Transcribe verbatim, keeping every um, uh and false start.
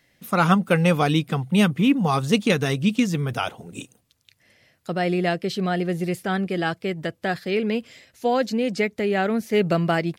फराहम करने वाली कंपनियां भी मुआवजे की अदायगी की जिम्मेदार होंगी। कबायली इलाके शिमाली वजीरिस्तान के इलाके दत्ता खेल में फौज ने जेट तैयारों से बमबारी